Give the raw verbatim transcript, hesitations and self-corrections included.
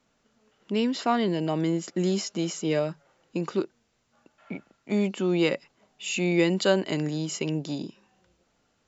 Names found in The nominees' list This Year include Yu Zhuye Xu Yuan Zhen and Lee Seng Gee